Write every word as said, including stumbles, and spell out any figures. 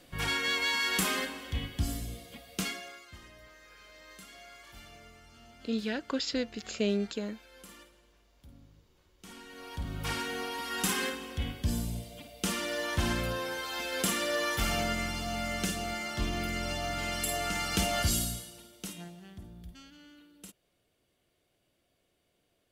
Я кушаю печеньки.